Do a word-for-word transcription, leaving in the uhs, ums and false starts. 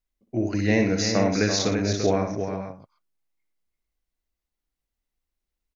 où rien ne semblait se mouvoir.